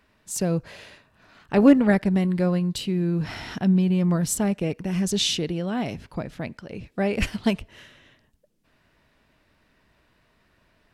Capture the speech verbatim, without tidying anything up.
So I wouldn't recommend going to a medium or a psychic that has a shitty life, quite frankly, right? Like,